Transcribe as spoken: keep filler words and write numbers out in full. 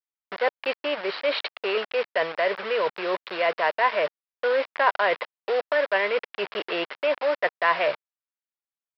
जब किसी विशिष्ट खेल के संदर्भ में उपयोग किया जाता है तो इसका अर्थ ऊपर वर्णित किसी एक से हो सकता है।